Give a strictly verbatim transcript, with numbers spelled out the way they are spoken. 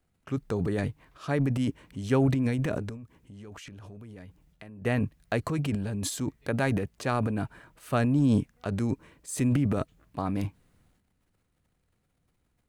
ꯀꯟꯀ꯭ꯂꯨꯗ ꯇꯧꯕ ꯌꯥꯏ ꯍꯥꯏꯕꯗꯤ ꯌꯧꯔꯤꯉꯩꯗ ꯑꯗꯨꯝ ꯌꯧꯁꯤꯜꯍꯧꯕ ꯌꯥꯏ ꯑꯦꯟ ꯗꯦꯟ ꯑꯩꯈꯣꯏꯒꯤ ꯂꯟꯆꯁꯨ ꯀꯗꯥꯏꯗ ꯆꯥꯕꯅ ꯐꯅꯤ ꯑꯗꯨ ꯁꯤꯟꯕꯤꯕ ꯄꯥꯝꯃꯦ꯫